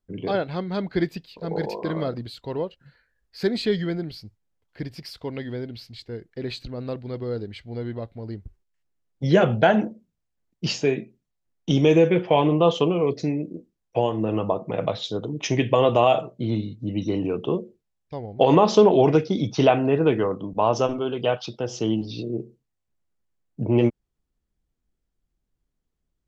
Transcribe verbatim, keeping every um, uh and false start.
Öyle. Aynen hem hem kritik hem kritiklerin Oo. verdiği bir skor var. Senin şeye güvenir misin? Kritik skoruna güvenir misin? İşte eleştirmenler buna böyle demiş. Buna bir bakmalıyım. Ya ben işte IMDb puanından sonra Rotten puanlarına bakmaya başladım. Çünkü bana daha iyi gibi geliyordu. Tamam. Ondan sonra oradaki ikilemleri de gördüm. Bazen böyle gerçekten seyircinin